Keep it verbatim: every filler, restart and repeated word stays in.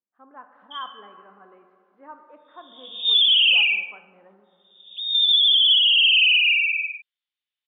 हमरा खराब लागि रहल अछि जे हम एखन धरि पोथी किएक नहि पढ़ने रही।